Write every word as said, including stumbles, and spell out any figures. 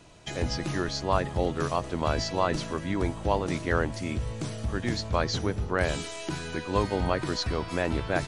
and secure slide holder. Optimized slides for viewing quality guarantee, produced by Swift Brand, the global microscope manufacturer.